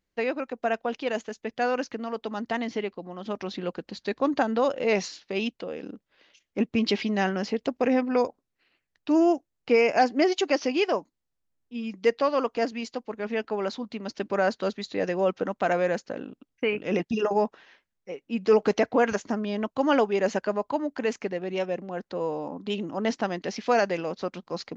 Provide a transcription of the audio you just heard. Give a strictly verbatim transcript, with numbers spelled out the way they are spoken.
sea, yo creo que para cualquiera, hasta espectadores que no lo toman tan en serio como nosotros y lo que te estoy contando, es feíto el, el pinche final, ¿no es cierto? Por ejemplo, tú que has- me has dicho que has seguido y de todo lo que has visto, porque al fin y al cabo las últimas temporadas tú has visto ya de golpe, ¿no? Para ver hasta el, el, Sí. el epílogo eh, y de lo que te acuerdas también, ¿no? ¿Cómo lo hubieras acabado? ¿Cómo crees que debería haber muerto digno, honestamente, si fuera de los otros cosas que